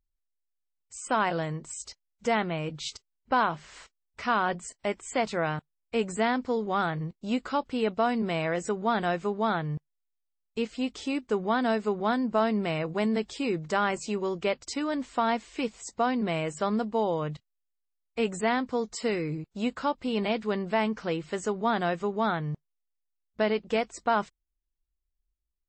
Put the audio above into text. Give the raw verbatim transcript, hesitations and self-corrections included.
silenced, damaged, buff, cards, et cetera. Example one, you copy a bonemare as a one over one. If you cube the one over one bonemare when the cube dies, you will get two and five fifths bonemares on the board. Example two, you copy an Edwin Van Cleef as a one over one. But it gets buffed.